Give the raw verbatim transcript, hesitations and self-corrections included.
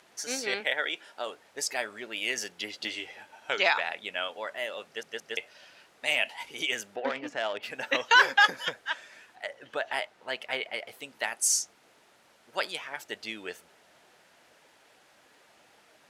mm-hmm. Harry. Oh, this guy really is a douchebag, yeah. you know, or hey, oh, this, this, this, man, he is boring as hell, you know. But I, like, I, I think that's what you have to do with